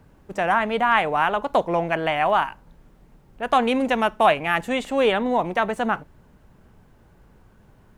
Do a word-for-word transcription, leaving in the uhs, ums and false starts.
กูจะได้ไม่ได้วะเราก็ตกลงกันแล้วอะแล้วตอนนี้มึงจะมาปล่อยงานช่วยๆแล้วมึงบอกมึงจะเอาไปสมัคร